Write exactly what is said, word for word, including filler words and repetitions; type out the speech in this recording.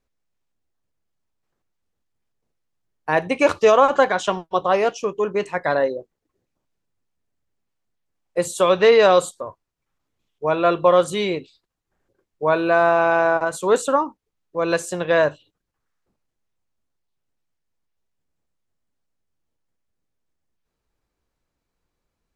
هديك اختياراتك عشان ما تعيطش وتقول بيضحك عليا. السعودية يا اسطى، ولا البرازيل، ولا سويسرا، ولا السنغال؟